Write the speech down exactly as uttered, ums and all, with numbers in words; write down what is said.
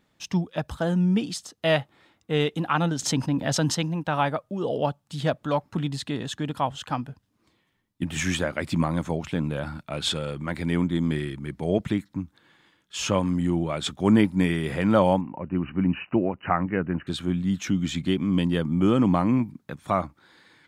du er præget mest af øh, en anderledes tænkning? Altså en tænkning, der rækker ud over de her blokpolitiske skyttegravskampe? Jamen, det synes jeg, der er rigtig mange af forslagene, der er. Altså, man kan nævne det med, med borgerpligten, som jo altså grundlæggende handler om, og det er jo selvfølgelig en stor tanke, og den skal selvfølgelig lige tykkes igennem, men jeg møder nu mange fra